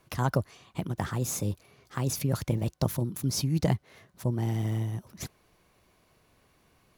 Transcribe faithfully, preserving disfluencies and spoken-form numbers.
Cargo hat man den heißen, heiß feuchten Wetter vom, vom Süden, vom, äh,